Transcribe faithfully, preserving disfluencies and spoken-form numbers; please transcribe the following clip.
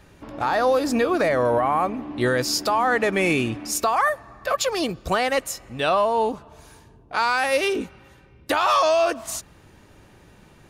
I always knew they were wrong. You're a star to me. Star? Don't you mean planet? No, I don't.